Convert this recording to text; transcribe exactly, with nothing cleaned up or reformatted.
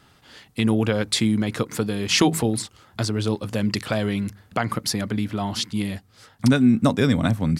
in order to make up for the shortfalls as a result of them declaring bankruptcy, I believe, last year. And then not the only one. Everyone